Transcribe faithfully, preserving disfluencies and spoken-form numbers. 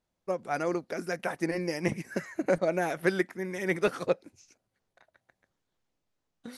طب انا اقول قصدك تحت نني عينيك. وانا هقفل لك نني عينيك ده خالص.